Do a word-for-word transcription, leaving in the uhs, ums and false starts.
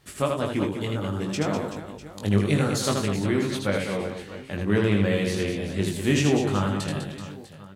felt like you were in on the joke, and you were in on something really special and really amazing, and his visual content